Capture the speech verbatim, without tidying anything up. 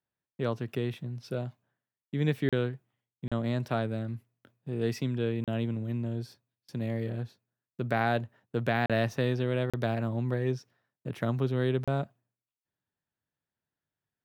the altercation. So even if you're, you know, anti them, they, they seem to not even win those scenarios. The bad, the bad essays or whatever, bad hombres that Trump was worried about.